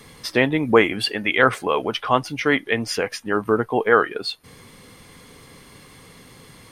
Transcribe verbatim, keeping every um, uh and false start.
Standing waves in the airflow which concentrate insects near vertical areas.